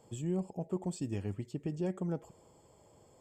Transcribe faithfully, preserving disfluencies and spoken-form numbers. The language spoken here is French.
mesure, on peut considérer Wikipédia comme la première